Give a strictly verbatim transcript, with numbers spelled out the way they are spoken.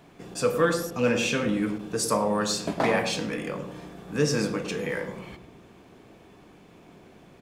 So first, I'm going to show you the Star Wars reaction video. This is what you're hearing.